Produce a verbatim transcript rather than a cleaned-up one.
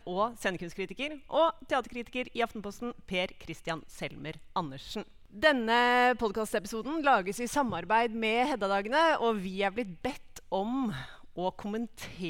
og scenekunstkritiker, og teaterkritiker i Aftenposten, Per Christian Selmer Andersen. Denne podcastepisoden lages i samarbeid med Hedda-dagene, og vi er blitt bedt om å kommentere